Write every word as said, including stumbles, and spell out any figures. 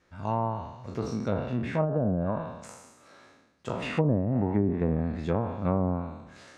아, 어떻습니까? 좀 피곤하지 않나요? 좀 피곤해, 목요일이면, 그죠? 어.